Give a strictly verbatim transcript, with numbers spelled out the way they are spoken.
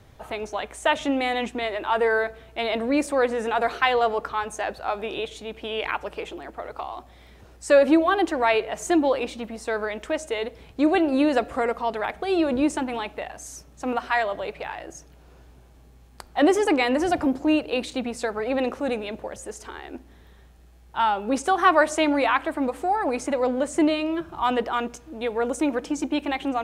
things like session management and other and, and resources and other high-level concepts of the H T T P application layer protocol. So if you wanted to write a simple H T T P server in Twisted, you wouldn't use a protocol directly. You would use something like this, some of the higher-level A P Is. And this is, again, this is a complete H T T P server, even including the imports this time. Um, we still have our same reactor from before. We see that we're listening on the on you know, we're listening for T C P connections on